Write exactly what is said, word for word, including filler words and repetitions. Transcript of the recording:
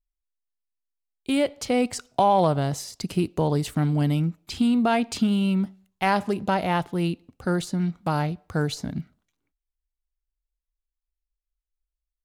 It takes all of us to keep bullies from winning, team by team, athlete by athlete, person by person.